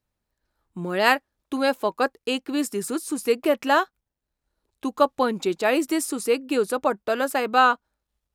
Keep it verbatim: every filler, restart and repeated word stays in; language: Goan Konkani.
म्हळ्यार तुवें फकत एकवीस दिसूच सुसेग घेतला? तुका पंचेचाळीस दीस सुसेग घेवचो पडटलो सायबा.